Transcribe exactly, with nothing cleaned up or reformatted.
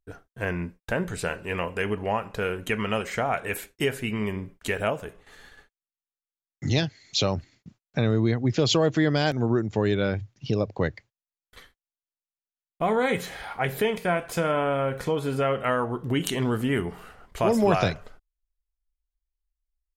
and ten percent. You know, they would want to give him another shot if if he can get healthy. Yeah. So anyway, we we feel sorry for you, Matt, and we're rooting for you to heal up quick. All right. I think that uh, closes out our week in review. Plus One more live. thing.